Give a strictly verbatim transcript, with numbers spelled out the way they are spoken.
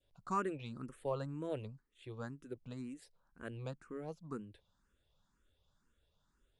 Accordingly, on the following morning, she went to the place and met her husband.